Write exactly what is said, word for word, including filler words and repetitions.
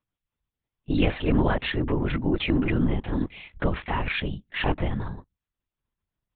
Если младший был жгучим брюнетом, то старший — шатеном.